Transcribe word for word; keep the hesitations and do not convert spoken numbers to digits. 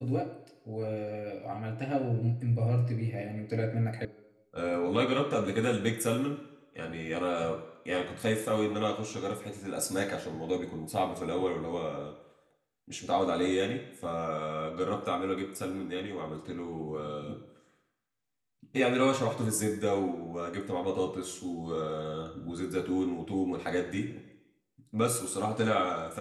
وقت وعملتها وانبهرت بيها يعني وطلعت منك حلو. أه والله جربت قبل كده البيك سالمون. يعني انا يعني كنت خايف قوي ان انا اخش اجرب في حته الاسماك عشان الموضوع بيكون صعب في الاول، واللي هو مش متعود عليه يعني. فجربت اعمله، جبت سلمون يعني وعملت له آه، يعني اللي هو شرحته في الزبده، وجبت معاه بطاطس و- آه، وزيت زيتون وثوم والحاجات دي. بس والصراحه طلع